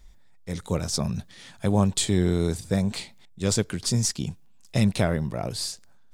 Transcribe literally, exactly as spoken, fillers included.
El Corazón. I want to thank Joseph Krutzinski and Karen Browse.